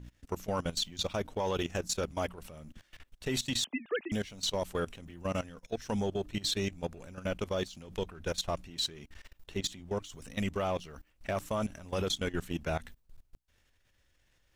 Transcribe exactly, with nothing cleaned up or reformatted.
performance, use a high-quality headset microphone. Tasty speech recognition software can be run on your ultra-mobile P C, mobile internet device, notebook, or desktop P C. Tasty works with any browser. Have fun and let us know your feedback.